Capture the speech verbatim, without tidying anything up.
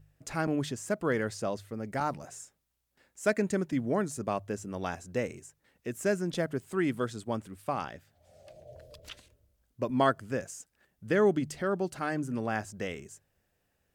a time when we should separate ourselves from the godless. Second Timothy warns us about this in the last days. It says in chapter three, verses one through five, "But mark this, there will be terrible times in the last days.